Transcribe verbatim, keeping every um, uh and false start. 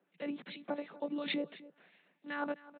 v kterých případech odložit návrh